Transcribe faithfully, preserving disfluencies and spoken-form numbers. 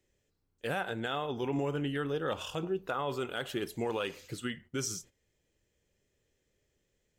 Yeah, and now a little more than a year later, a hundred thousand. Actually, it's more like because we this is